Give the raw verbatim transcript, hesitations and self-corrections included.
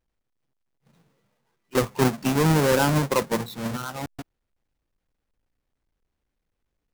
Los cultivos de verano proporcionaron